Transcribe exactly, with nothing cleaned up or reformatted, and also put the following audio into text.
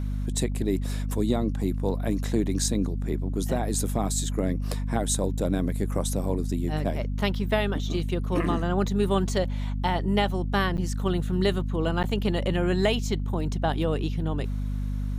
particularly for young people, including single people, because that is the fastest growing household dynamic across the whole of the U K. Okay. Thank you very much indeed for your call, Marlon. I want to move on to uh, Neville Bann, who's calling from Liverpool, and I think in a, in a related point about your economic